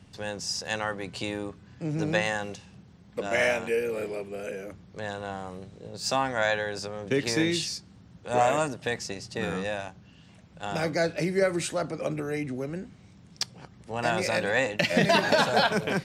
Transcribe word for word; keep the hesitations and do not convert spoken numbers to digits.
N R B Q, mm-hmm. the band. The uh, band, yeah, I love that, yeah. And um, songwriters, I'm a Pixies? huge... Uh, right. I love the Pixies, too, yeah. yeah. Um, now, guys, have you ever slept with underage women? When any, I was any, underage. Any,